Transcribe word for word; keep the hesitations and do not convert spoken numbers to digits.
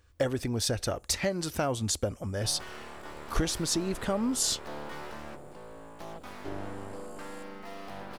everything was set up. Tens of thousands spent on this. Christmas Eve comes.